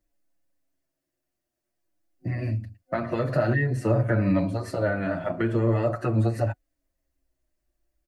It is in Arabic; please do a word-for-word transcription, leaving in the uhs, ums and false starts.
مم. أنا اتفرجت عليه بصراحة، كان مسلسل يعني حبيته أوي، أكتر مسلسل